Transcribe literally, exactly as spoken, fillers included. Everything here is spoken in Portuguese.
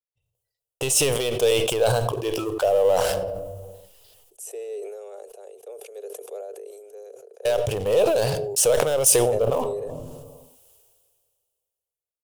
Esse evento aí que dá com o dedo do cara lá. Sei, não, ah, tá. Então a primeira temporada ainda. É a primeira? Será que não era a segunda, não?